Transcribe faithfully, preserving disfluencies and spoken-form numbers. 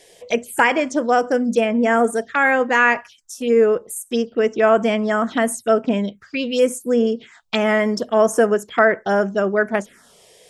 Excited to welcome Danielle Zaccaro back to speak with y'all. Danielle has spoken previously and also was part of the WordPress